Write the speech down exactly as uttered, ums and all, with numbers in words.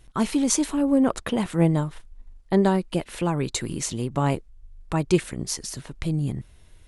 I feel as if I were not clever enough, and I get flurried too easily by, by differences of opinion.